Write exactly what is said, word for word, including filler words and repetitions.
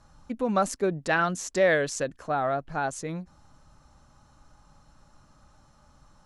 People must go downstairs, said Clara, passing.